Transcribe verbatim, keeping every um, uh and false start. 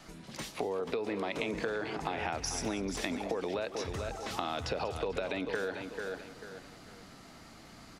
For building my anchor, I have slings and cordelette uh, to help build that anchor.